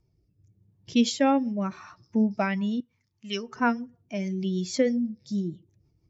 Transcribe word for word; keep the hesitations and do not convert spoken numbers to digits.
Kishore Mahbubani, Liu Kang, and Lee Seng Gee.